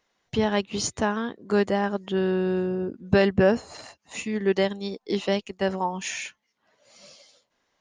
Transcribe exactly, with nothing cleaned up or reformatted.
Pierre-Augustin Godard de Belleboeuf fut le dernier évêque d'Avranches.